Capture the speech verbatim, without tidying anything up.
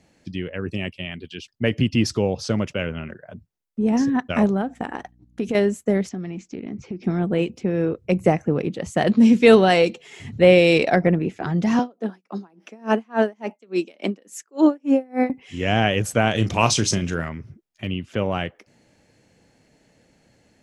to do everything I can to just make P T school so much better than undergrad. Yeah, so, I love that, because there are so many students who can relate to exactly what you just said. They feel like they are going to be found out. They're like, oh my God, how the heck did we get into school here? Yeah, it's that imposter syndrome. And you feel like,